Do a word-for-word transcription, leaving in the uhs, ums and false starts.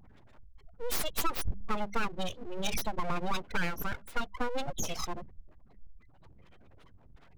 Successivo qualità di ministro della mia casa fa come ci sono